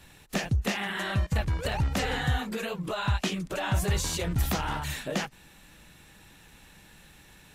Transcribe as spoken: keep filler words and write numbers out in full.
Gruba impreza, rysziem trwa.